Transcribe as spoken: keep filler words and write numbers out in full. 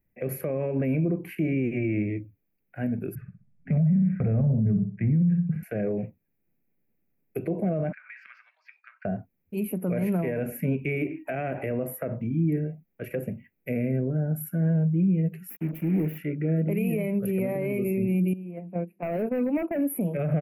Eu só lembro que. Ai, meu Deus. Tem um refrão, meu Deus do céu. Eu tô com ela na cabeça, mas eu não consigo cantar. Ixi, eu Eu também acho que era não. assim. E, ah, ela sabia. Acho que é assim. Ela sabia que esse dia chegaria. Iria Acho que é mais enviar ou menos ele, assim. iria. Sabe, fala alguma coisa assim. Aham.